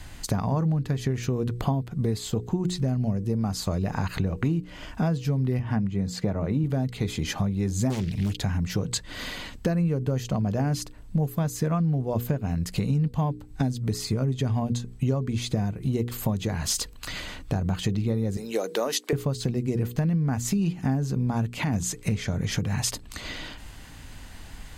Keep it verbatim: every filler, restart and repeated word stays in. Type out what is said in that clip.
استعار منتشر شد پاپ به سکوت در مورد مسائل اخلاقی از جمله همجنسگرایی و کشیش‌های زن متهم شد. در این یادداشت آمده است مفسران موافقند که این پاپ از بسیاری جهات یا بیشتر یک فاجعه است. در بخش دیگری از این یادداشت به فاصله گرفتن مسیح از مرکز اشاره شده است.